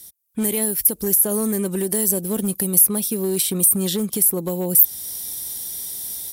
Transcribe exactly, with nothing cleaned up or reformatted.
Ныряю в теплый салон и наблюдаю за дворниками, смахивающими снежинки с лобового стекла.